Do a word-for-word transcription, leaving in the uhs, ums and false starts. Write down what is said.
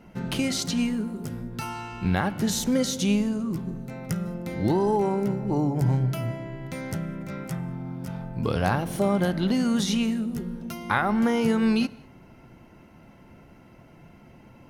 Kissed you, not dismissed you. Whoa, but I thought I'd lose you. I may amuse